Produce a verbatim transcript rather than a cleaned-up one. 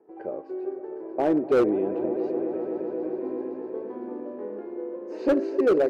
I'm Davey Intimacy. Since the election